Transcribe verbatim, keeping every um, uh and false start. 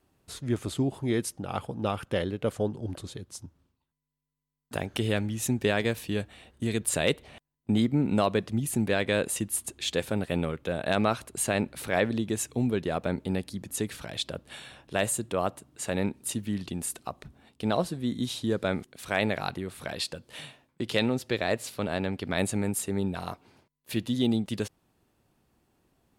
Wir versuchen jetzt nach und nach Teile davon umzusetzen. Danke, Herr Miesenberger, für Ihre Zeit. Neben Norbert Miesenberger sitzt Stefan Rennolter. Er macht sein freiwilliges Umweltjahr beim Energiebezirk Freistadt, leistet dort seinen Zivildienst ab. Genauso wie ich hier beim Freien Radio Freistadt. Wir kennen uns bereits von einem gemeinsamen Seminar. Für diejenigen, die das